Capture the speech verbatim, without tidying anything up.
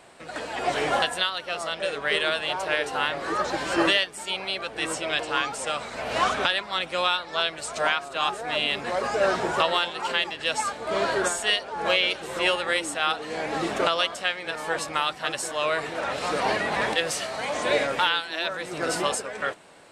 It's not like I was under the radar the entire time. They hadn't seen me, but they'd seen my time, so I didn't want to go out and let them just draft off me, and I wanted to kind of just sit, wait, feel the race out. I liked having that first mile kind of slower. It was, uh, everything just felt so perfect.